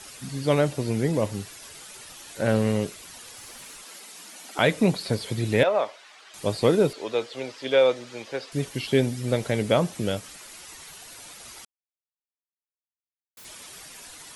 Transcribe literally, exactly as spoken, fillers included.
Die sollen einfach so ein Ding machen. Ähm, Eignungstest für die Lehrer. Was soll das? Oder zumindest die Lehrer, die den Test nicht bestehen, sind dann keine Beamten mehr.